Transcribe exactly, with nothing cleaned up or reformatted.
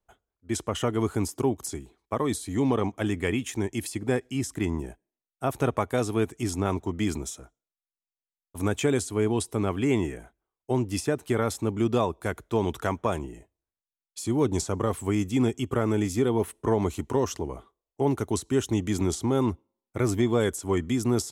Без пошаговых инструкций, порой с юмором, аллегорично и всегда искренне, автор показывает изнанку бизнеса. В начале своего становления он десятки раз наблюдал, как тонут компании. Сегодня, собрав воедино и проанализировав промахи прошлого, он, как успешный бизнесмен, развивает свой бизнес